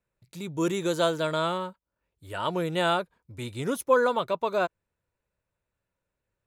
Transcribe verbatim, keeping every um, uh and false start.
कितली बरी गजाल जाणा, ह्या म्हयन्याक बेगीनूच पडलो म्हाका पगार!